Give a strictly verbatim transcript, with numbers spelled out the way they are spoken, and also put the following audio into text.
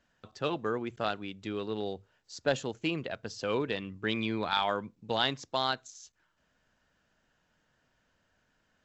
October, we thought we'd do a little special themed episode and bring you our blind spots,